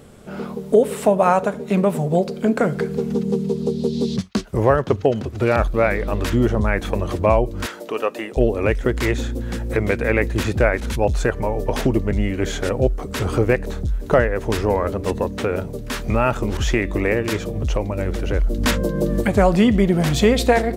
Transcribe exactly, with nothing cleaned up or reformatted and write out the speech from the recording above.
Of van water in bijvoorbeeld een keuken. Een warmtepomp draagt bij aan de duurzaamheid van een gebouw doordat die all-electric is en met elektriciteit wat zeg maar op een goede manier is opgewekt, kan je ervoor zorgen dat dat uh, nagenoeg circulair is, om het zo maar even te zeggen. Met L G bieden we een zeer sterk